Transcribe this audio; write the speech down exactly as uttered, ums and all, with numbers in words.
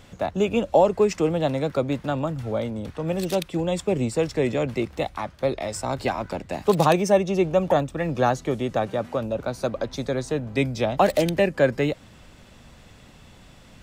है, लेकिन और कोई स्टोर में जाने का कभी इतना मन हुआ ही नहीं। तो मैंने सोचा क्यों ना इस पर रिसर्च करी जाए और देखते हैं एप्पल ऐसा क्या करता है। तो बाहर की सारी चीज एकदम ट्रांसपेरेंट ग्लास की होती है ताकि आपको अंदर का सब अच्छी तरह से दिख जाए और एंटर करते ही